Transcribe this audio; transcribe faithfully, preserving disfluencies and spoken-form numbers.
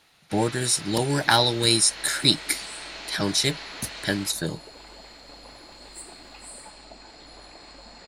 Borders Lower Alloways Creek Township, Pennsville.